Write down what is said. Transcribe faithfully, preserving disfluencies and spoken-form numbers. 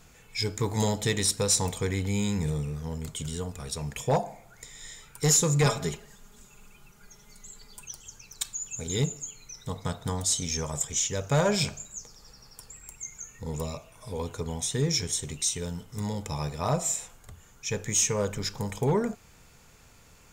Je peux augmenter l'espace entre les lignes en utilisant par exemple trois et sauvegarder. Vous voyez? Donc maintenant, si je rafraîchis la page, on va recommencer. Je sélectionne mon paragraphe, j'appuie sur la touche contrôle.